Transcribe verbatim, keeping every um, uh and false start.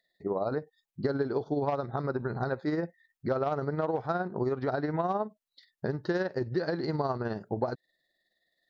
يواله. قال للأخوه هذا محمد بن الحنفية، قال أنا من روحان ويرجع الإمام أنت ادعي الإمامة، وبعد